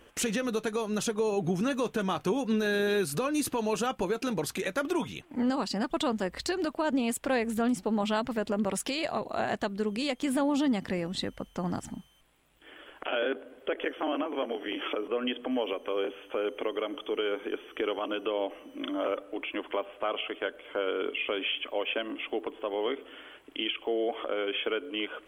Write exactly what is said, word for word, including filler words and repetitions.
Przejdziemy do tego naszego głównego tematu. Zdolni z Pomorza, powiat lęborski, etap drugi. No właśnie, na początek. Czym dokładnie jest projekt Zdolni z Pomorza, powiat lęborski, etap drugi? Jakie założenia kryją się pod tą nazwą? Tak jak sama nazwa mówi, Zdolni z Pomorza to jest program, który jest skierowany do uczniów klas starszych jak sześć osiem szkół podstawowych i szkół średnich